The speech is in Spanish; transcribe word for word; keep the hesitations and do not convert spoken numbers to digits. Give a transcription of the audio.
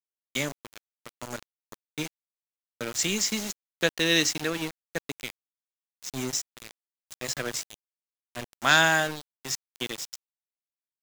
tiempo, pero sí, sí, sí, traté de decirle, oye, fíjate que si es, quieres saber si algo mal, si quieres